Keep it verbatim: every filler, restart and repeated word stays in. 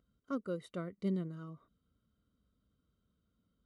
I'll go start dinner now.